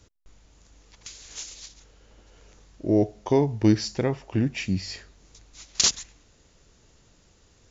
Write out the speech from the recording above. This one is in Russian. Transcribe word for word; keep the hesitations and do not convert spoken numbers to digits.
окко быстро включись